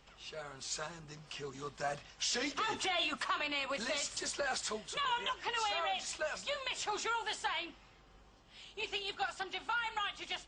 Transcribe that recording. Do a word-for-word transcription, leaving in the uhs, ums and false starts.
Sharon, Sam didn't kill your dad. She did. How dare you come in here with Let's, this? Just let us talk to No, I'm not going to hear it. Just let us... You Mitchells, you're all the same. You think you've got some divine right to just